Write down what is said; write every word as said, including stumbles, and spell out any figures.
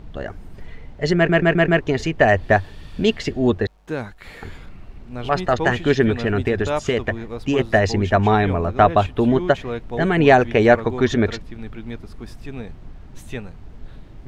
Esimerkkinä sitä, että miksi uutiset... Vastaus tähän kysymykseen on tietysti se, että tietäisi mitä maailmalla tapahtuu, mutta tämän jälkeen jatkokysymykset...